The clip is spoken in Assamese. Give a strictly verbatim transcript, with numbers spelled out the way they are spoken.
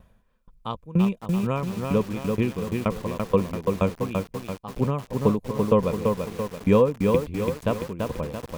আপুনি আপোনাৰ মূল্য বৃদ্ধিৰ গতিৰ ফলাফল ব্যৱহাৰ কৰি আপোনাৰ সকলো খৰচৰ বাবে ব্যয় বৃদ্ধি হিচাপ কৰিব পাৰে।